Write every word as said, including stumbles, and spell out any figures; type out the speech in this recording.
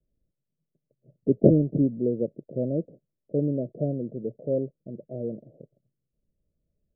The T N T blows up the Cronite, forming a tunnel to the Skull and Iron Asset.